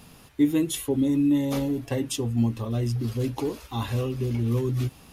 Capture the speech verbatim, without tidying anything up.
Events for many types of motorized vehicle are held on the road.